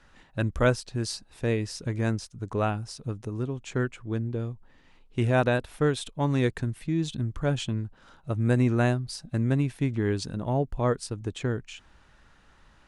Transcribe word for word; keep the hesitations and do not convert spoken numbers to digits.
and pressed his face against the glass of the little church window, he had at first only a confused impression of many lamps and many figures in all parts of the church.